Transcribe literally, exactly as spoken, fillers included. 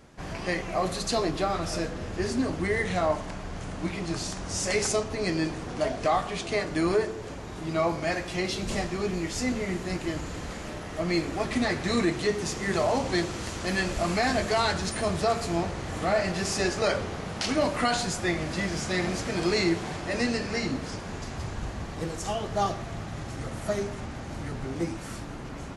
Hey, I was just telling John, I said, isn't it weird how we can just say something and then, like, doctors can't do it, you know, medication can't do it, and you're sitting here and you're thinking, I mean, what can I do to get this ear to open? And then a man of God just comes up to him, right, and just says, look, we're going to crush this thing in Jesus' name, and it's going to leave, and then it leaves. And it's all about your faith, your belief.